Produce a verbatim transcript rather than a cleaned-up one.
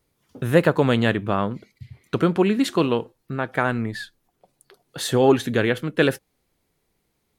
δέκα κόμμα εννιά rebound, το οποίο είναι πολύ δύσκολο να κάνεις σε όλη την καριέρα. Τελευταία